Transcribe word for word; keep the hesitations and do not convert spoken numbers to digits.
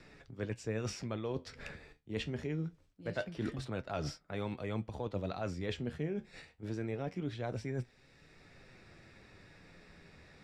ולצייר שמלות יש מחיר? בטח, כאילו, זאת אומרת, אז, היום, היום פחות, אבל אז יש מחיר, וזה נראה כאילו שאת עשית